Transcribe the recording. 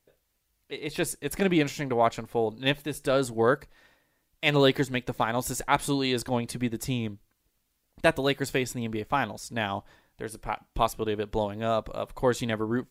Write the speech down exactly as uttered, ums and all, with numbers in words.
it's just, it's going to be interesting to watch unfold. And if this does work and the Lakers make the finals, this absolutely is going to be the team that the Lakers face in the N B A Finals. Now, there's a possibility of it blowing up. Of course, you never root